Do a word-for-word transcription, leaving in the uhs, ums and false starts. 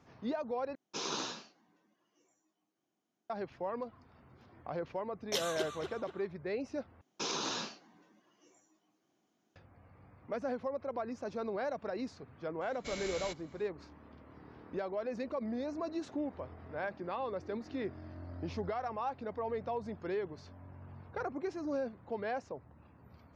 E agora a reforma, a reforma é, como é que é, da Previdência. Mas a reforma trabalhista já não era para isso, já não era para melhorar os empregos. E agora eles vêm com a mesma desculpa, né? Que não, nós temos que enxugar a máquina para aumentar os empregos. Cara, por que vocês não começam